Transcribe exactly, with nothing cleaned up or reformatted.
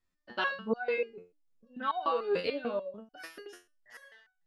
That boy, no, ew.